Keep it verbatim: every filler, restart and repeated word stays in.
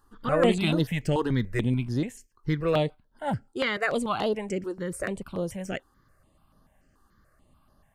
I reckon if you told him it didn't exist, he'd be like, huh. Yeah, that was what Aiden did with the Santa Claus. He was like,